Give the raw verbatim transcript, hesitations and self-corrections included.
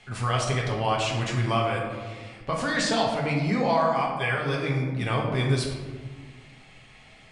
and for us to get to watch, which we love it. But for yourself, I mean, you are up there living, you know, in this